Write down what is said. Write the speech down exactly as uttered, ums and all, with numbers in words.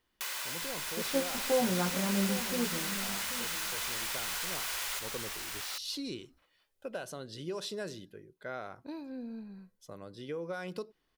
もちろん投資はフォームが早めに来る投資のリターンというのは求めているし、ただその事業シナジーというか、うんうんうん、その事業側にとって